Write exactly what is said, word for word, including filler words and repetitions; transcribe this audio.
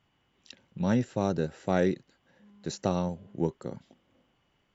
my father fired the star worker